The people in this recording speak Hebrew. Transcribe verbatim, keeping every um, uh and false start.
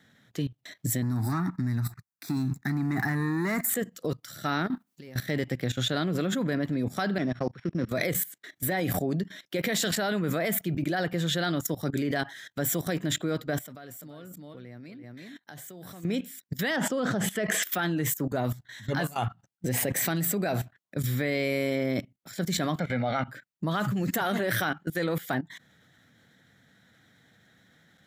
זה נורא מלאכותי, כי אני מאלצת אותך לייחד את הקשר שלנו. זה לא שהוא באמת מיוחד בעיניך, הוא פשוט מבאס, זה הייחוד, כי הקשר שלנו מבאס, כי בגלל הקשר שלנו אסור לך גלידה, ואסור לך התנשקויות בהסבה לשמאל, או לימין, אסור לך מיץ, ואסור לך סקס פן לסוגיו. זה סקס פן לסוגיו. וחשבתי שאמרת ומרק, מרק מותר לך, זה לא פן.